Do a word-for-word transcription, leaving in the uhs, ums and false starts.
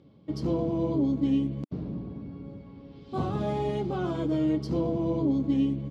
told me, my mother told me.